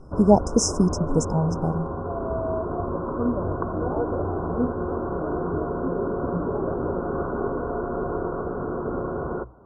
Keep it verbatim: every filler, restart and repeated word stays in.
He got to his feet and kissed Ali's body.